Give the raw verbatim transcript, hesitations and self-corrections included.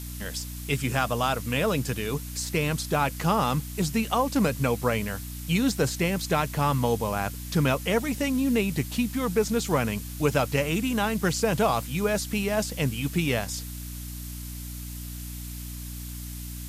If you have a lot of mailing to do, Stamps dot com is the ultimate no-brainer. Use the Stamps dot com mobile app to mail everything you need to keep your business running with up to eighty-nine percent off U S P S and U P S.